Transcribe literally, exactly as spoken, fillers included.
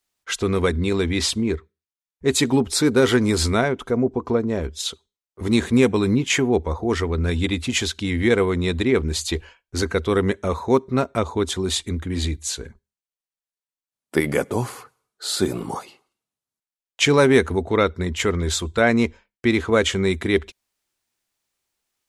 что наводнило весь мир. Эти глупцы даже не знают, кому поклоняются. В них не было ничего похожего на еретические верования древности, за которыми охотно охотилась инквизиция. «Ты готов, сын мой?» Человек в аккуратной черной сутане, перехваченный крепким